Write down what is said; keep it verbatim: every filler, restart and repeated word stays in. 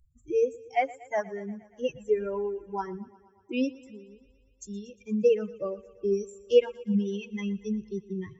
This is S seven eight zero one three two G and date of birth is eighth of May nineteen eighty-nine.